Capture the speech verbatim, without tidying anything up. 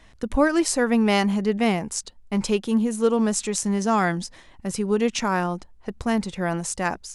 The portly serving man had advanced, and taking his little mistress in his arms, as he would a child, had planted her on the steps.